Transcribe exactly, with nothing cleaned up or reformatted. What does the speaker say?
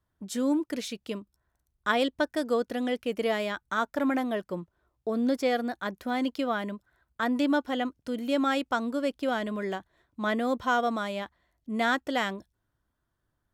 zoom കൃഷിക്കും അയൽപക്കഗോത്രങ്ങൾക്കെതിരായ ആക്രമണങ്ങൾക്കും ഒന്നുചേർന്ന് അധ്വാനിക്കുവാനും അന്തിമഫലം തുല്യമായി പങ്കുവയ്ക്കുവാനുമുള്ള മനോഭാവമായ നാത്ലാങ്